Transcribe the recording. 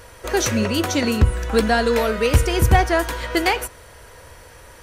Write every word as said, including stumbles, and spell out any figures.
Kashmiri chili. Vindaloo always tastes better. The next